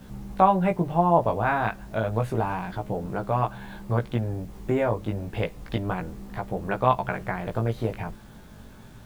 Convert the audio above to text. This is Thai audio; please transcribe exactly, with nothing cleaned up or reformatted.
ต้องให้คุณพ่อแบบว่าเอองดสุราครับผมแล้วก็งดกินเปรี้ยวกินเผ็ดกินมันครับผมแล้วก็ออกกำลังกายแล้วก็ไม่เครียดครับ